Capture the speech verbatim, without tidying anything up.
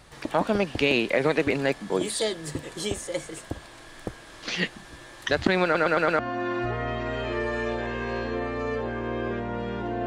How come I'm gay? I don't even like boys. You said, you said. That's why no, no, no, no, no.